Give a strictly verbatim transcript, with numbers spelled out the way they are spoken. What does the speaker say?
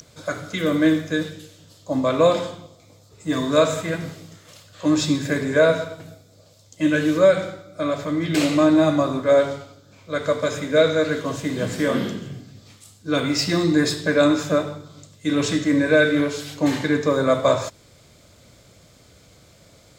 activamente, con valor y audacia, con sinceridad, en ayudar a la familia humana a madurar la capacidad de reconciliación, la visión de esperanza y los itinerarios concretos de la paz.